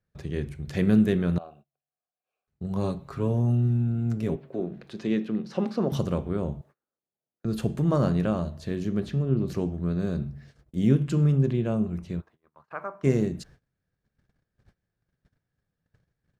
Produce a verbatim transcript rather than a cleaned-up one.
되게 좀 대면대면한 뭔가 그런 게 없고 저 되게 좀 서먹서먹하더라고요. 그래서 저뿐만 아니라 제 주변 친구들도 들어보면은 이웃 주민들이랑 그렇게 되게 막 살갑게